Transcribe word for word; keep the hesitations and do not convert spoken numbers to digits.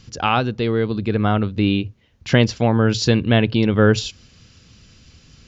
It's odd that they were able to get him out of the Transformers Cinematic Universe.